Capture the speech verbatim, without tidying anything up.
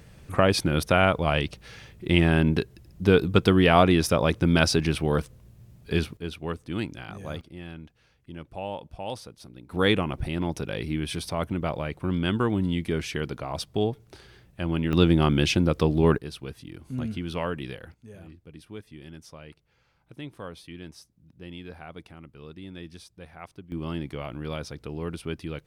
Christ knows that, like, and the but the reality is that like the message is worth is is worth doing that. Yeah. Like, and you know, Paul Paul said something great on a panel today. He was just talking about like, remember when you go share the gospel and when you're living on mission that the Lord is with you. Mm. Like he was already there. Yeah. But, he, but he's with you. And it's like, I think for our students, they need to have accountability, and they just they have to be willing to go out and realize like the Lord is with you. Like